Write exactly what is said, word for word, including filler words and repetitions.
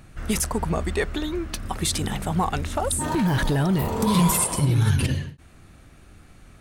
Jetzt guck mal, wie der blinkt. Ob ich den einfach mal anfasse? Macht Laune. Jetzt in dem Handel.